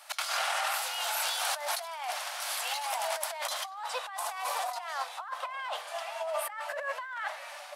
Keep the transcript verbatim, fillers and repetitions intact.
sixty percent, forty percent discount. Okay, Sakuraba.